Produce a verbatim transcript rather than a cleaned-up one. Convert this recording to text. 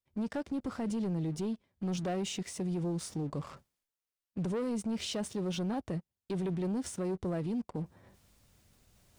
никак не походили на людей, нуждающихся в его услугах. Двое из них счастливо женаты и влюблены в свою половинку,